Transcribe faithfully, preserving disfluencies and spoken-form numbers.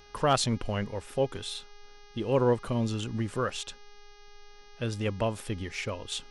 crossing point or focus, the order of cones is reversed, as the above figure shows.